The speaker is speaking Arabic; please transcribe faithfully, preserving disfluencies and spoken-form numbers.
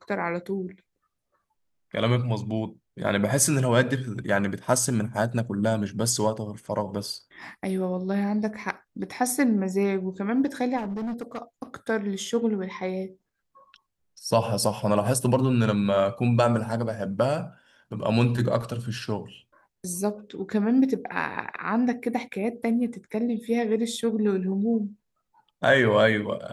اكتر على طول. كلامك مظبوط، يعني بحس ان الهوايات دي يعني بتحسن من حياتنا كلها، مش بس وقت الفراغ بس. ايوه والله عندك حق، بتحسن المزاج وكمان بتخلي عندنا طاقة اكتر للشغل والحياة. صح صح، انا لاحظت برضو ان لما اكون بعمل حاجة بحبها ببقى منتج اكتر في الشغل. بالظبط، وكمان بتبقى عندك كده حكايات تانية تتكلم فيها غير الشغل والهموم. ايوه ايوه،